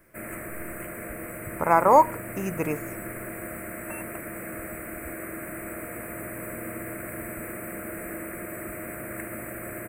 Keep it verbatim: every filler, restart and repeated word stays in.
Пророк Идрис.